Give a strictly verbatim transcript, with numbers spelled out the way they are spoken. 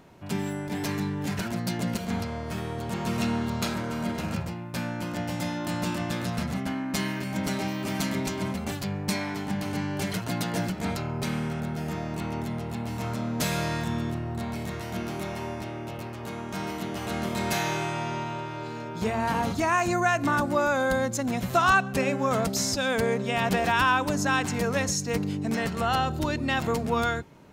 Yeah, yeah, you read my words and you thought they were absurd. Yeah, that I was idealistic and that love would never work.